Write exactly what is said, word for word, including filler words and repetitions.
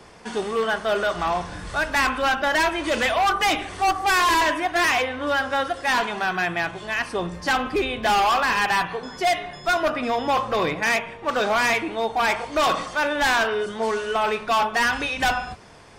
Chúng Lunator lượng máu. Đàm Lunator đang di chuyển về ulti. Một pha giết hại Lunator rất cao nhưng mà mày mè cũng ngã xuống. Trong khi đó là Adam cũng chết. Vâng, một tình huống một đổi hai. Một đổi hai thì Ngô Khoai cũng đổi. Và là một Lolicon đang bị đập.